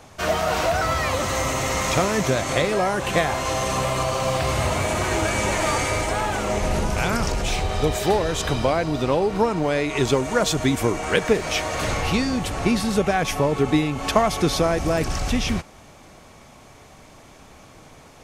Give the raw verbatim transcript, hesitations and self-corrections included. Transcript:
Time to hail our cat. Ouch! The force combined with an old runway is a recipe for rippage. Huge pieces of asphalt are being tossed aside like tissue